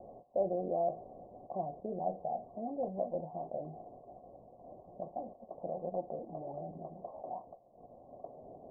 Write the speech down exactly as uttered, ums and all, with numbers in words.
So the uh, oh, I do like that. I wonder what would happen if I just put a little bit more in there.